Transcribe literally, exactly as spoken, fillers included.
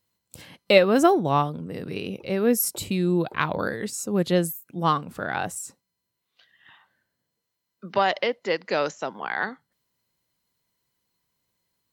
It was a long movie. It was two hours, which is long for us. But it did go somewhere.